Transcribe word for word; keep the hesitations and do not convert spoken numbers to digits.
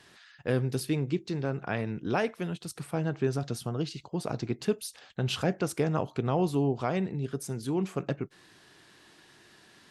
Ähm, deswegen gebt ihnen dann ein Like, wenn euch das gefallen hat. Wenn ihr sagt, das waren richtig großartige Tipps, dann schreibt das gerne auch genauso rein in die Rezension von Apple